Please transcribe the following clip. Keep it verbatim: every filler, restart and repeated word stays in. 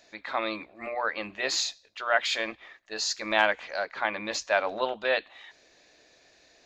becoming more in this direction. This schematic uh, kind of missed that a little bit.